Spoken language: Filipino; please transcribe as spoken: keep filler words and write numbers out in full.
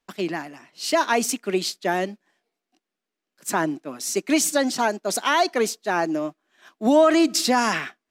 pakilala. Siya ay si Christian Santos. Si Christian Santos ay Kristiyano. Worried siya